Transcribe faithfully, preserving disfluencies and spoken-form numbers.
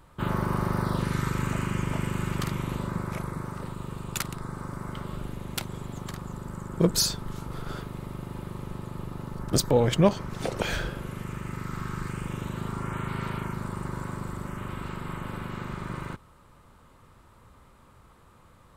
Ups. Was brauche ich noch?